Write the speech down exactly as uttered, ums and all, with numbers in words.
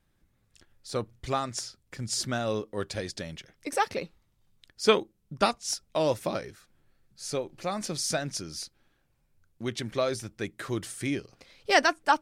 So plants can smell or taste danger. Exactly. So that's all five. So plants have senses, which implies that they could feel. Yeah, that's that.